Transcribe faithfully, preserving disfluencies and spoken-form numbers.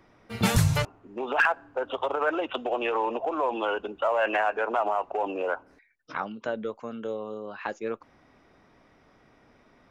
ብዙሓት ተقرበለይ ጽቡቕ ነይሩ ንኩሎም ድምጻውያን ናይ ሃገርና ማቆም ነይረ ዓሙታ ዶኮንዶ ሓጺሩ